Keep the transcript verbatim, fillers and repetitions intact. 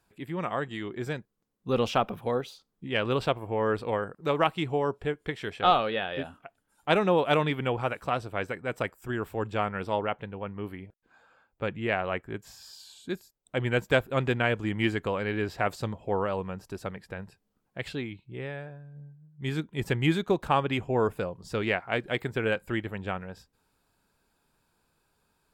If you want to argue, isn't Little Shop of Horrors? Yeah, Little Shop of Horrors or the Rocky Horror Pi- Picture Show. Oh, yeah, yeah. It, I don't know. I don't even know how that classifies. Like, that's like three or four genres all wrapped into one movie. But yeah, like it's, it's, I mean, that's def- undeniably a musical, and it is have some horror elements to some extent. Actually, yeah, music. It's a musical comedy horror film. So yeah, I, I consider that three different genres.